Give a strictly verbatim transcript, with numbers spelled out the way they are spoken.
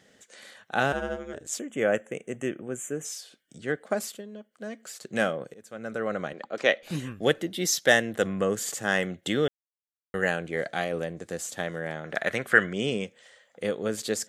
Um, Sergio, I think it did, was this your question up next? No, it's another one of mine. Okay, mm-hmm. What did you spend the most time doing around your island this time around? I think for me, it was just